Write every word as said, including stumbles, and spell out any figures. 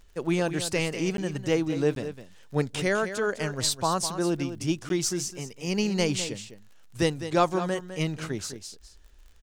that we understand even in the day we live in. When character and responsibility decreases in any nation, then government increases.